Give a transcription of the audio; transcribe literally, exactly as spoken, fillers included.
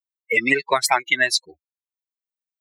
Emil Constantinescu.